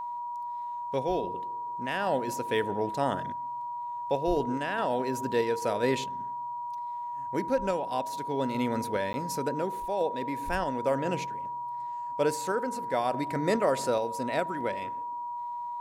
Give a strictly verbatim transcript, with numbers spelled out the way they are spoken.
Behold, now is the favorable time. Behold, now is the day of salvation. We put no obstacle in anyone's way, so that no fault may be found with our ministry. But as servants of God, we commend ourselves in every way